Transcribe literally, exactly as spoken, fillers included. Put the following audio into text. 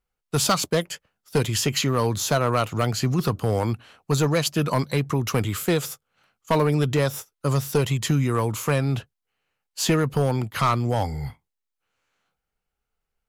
The suspect, thirty-six-year-old Sararat Rangsivuthapon, was arrested on April twenty-fifth following the death of a thirty-two-year-old friend, Siripon Khanwong.